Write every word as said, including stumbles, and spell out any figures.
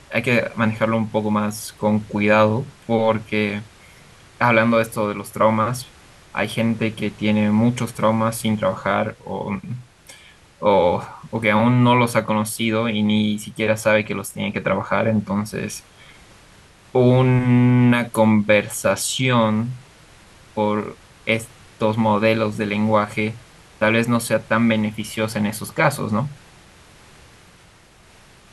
hay que manejarlo un poco más con cuidado porque hablando de esto de los traumas, hay gente que tiene muchos traumas sin trabajar o, o, o que aún no los ha conocido y ni siquiera sabe que los tiene que trabajar. Entonces, una conversación por estos modelos de lenguaje tal vez no sea tan beneficiosa en esos casos, ¿no?